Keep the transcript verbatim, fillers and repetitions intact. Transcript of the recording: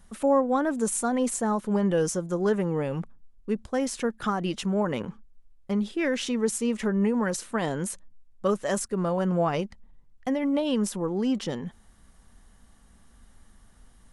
Before one of the sunny south windows of the living room, we placed her cot each morning, and here she received her numerous friends, both Eskimo and white, and their names were legion.